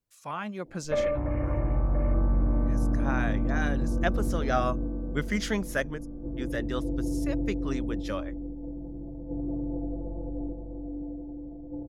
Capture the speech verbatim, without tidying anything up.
Find your position in the world. Yes, God. Yeah, this episode, y'all, we're featuring segments that deal specifically with joy.